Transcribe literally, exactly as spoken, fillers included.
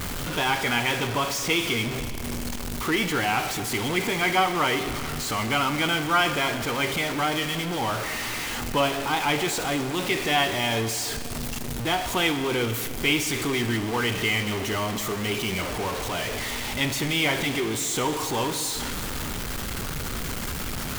back and I had the Bucks taking pre-draft. It's the only thing I got right, so I'm gonna I'm gonna ride that until I can't ride it anymore. But I, I just I look at that as that play would have basically rewarded Daniel Jones for making a poor play. And to me, I think it was so close